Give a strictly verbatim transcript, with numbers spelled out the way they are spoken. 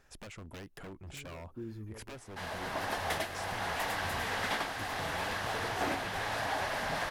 special greatcoat and shawl, expressive of